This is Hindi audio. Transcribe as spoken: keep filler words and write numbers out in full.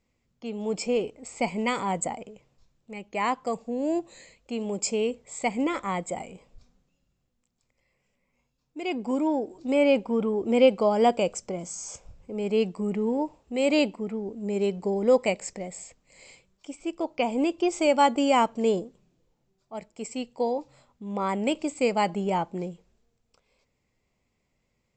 कि मुझे सहना आ जाए। मैं क्या कहूँ कि मुझे सहना आ जाए। मेरे गुरु मेरे गुरु मेरे गोलोक एक्सप्रेस, मेरे गुरु मेरे गुरु मेरे गोलोक एक्सप्रेस। किसी को कहने की सेवा दी आपने और किसी को मानने की सेवा दी आपने।